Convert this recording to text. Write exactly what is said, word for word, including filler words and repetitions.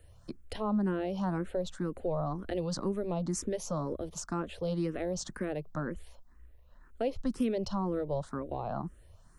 Tom and I had our first real quarrel, and it was over my dismissal of the Scotch lady of aristocratic birth. Life became intolerable for a while.